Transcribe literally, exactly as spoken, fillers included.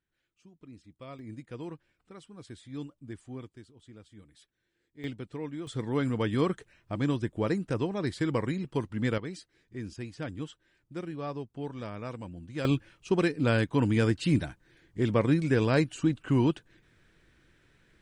su principal indicador tras una sesión de fuertes oscilaciones. El petróleo cerró en Nueva York a menos de cuarenta dólares el barril por primera vez en seis años, derribado por la alarma mundial sobre la economía de China. El barril de Light Sweet Crude